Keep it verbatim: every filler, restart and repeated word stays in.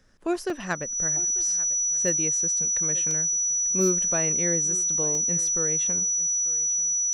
Force of habit, perhaps, Force of habit, perhaps said the Assistant Commissioner, the Assistant Commissioner moved by an irresistible by an inspiration. Inspiration.